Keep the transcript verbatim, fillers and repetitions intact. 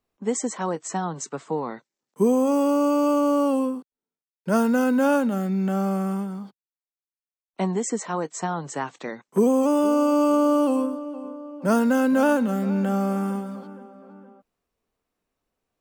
This is how it sounds before. Ooh, na na na na na. And this is how it sounds after. Ooh, na na na na na.